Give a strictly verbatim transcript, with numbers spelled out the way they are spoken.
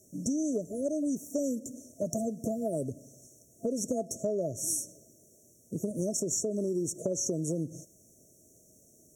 do? How do we think about God? What does God tell us? We can answer so many of these questions, and